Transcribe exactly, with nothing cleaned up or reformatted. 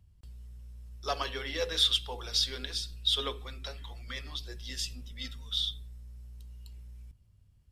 La mayoría de sus poblaciones solo cuentan con menos de diez individuos.